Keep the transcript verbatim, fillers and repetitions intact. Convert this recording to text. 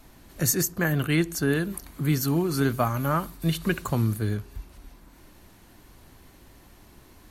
Es ist mir ein Rätsel, wieso Silvana nicht mitkommen will.